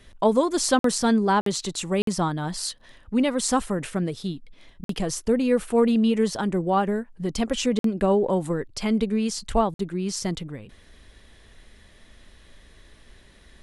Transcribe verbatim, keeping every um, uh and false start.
Although the summer sun lavished its rays on us, we never suffered from the heat, because thirty or forty meters underwater, the temperature didn't go over ten degrees, twelve degrees centigrade.